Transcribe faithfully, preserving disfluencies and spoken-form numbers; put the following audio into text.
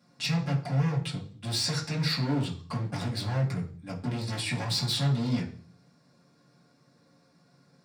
tient pas compte de certaines choses, comme par exemple la police d'assurance incendie.